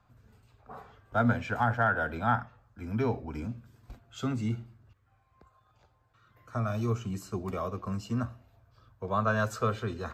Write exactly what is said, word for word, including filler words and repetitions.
版本是 二十二点零二 零六五零， 升级。看来又是一次无聊的更新呢、啊。我帮大家测试一下，